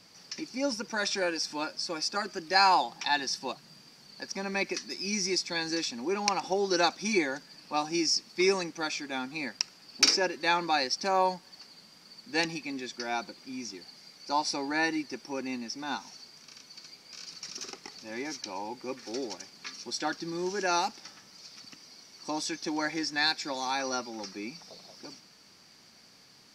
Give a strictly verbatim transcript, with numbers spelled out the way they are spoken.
He feels the pressure at his foot, so I start the dowel at his foot. That's going to make it the easiest transition. We don't want to hold it up here while he's feeling pressure down here. We set it down by his toe, then he can just grab it easier. It's also ready to put in his mouth. There you go, good boy. We'll start to move it up, closer to where his natural eye level will be.